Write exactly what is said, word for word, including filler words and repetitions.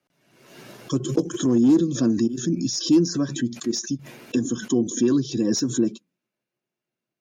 Het octrooieren van leven is geen zwart-wit kwestie en vertoont vele grijze vlekken.